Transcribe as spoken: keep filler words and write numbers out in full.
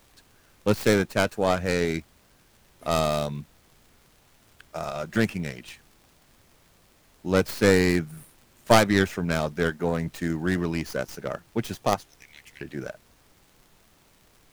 let's say the Tatuaje um, uh, drinking age. Let's say five years from now, they're going to re-release that cigar, which is possible to do that.